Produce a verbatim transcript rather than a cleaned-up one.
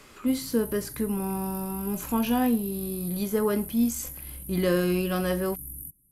Plus parce que mon, mon frangin, il lisait One Piece, il, il en avait